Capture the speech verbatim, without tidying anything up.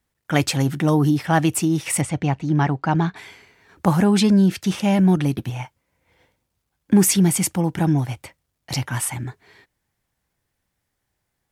Klečeli v dlouhých lavicích se sepjatýma rukama, pohroužení v tiché modlitbě. Musíme si spolu promluvit, řekla jsem.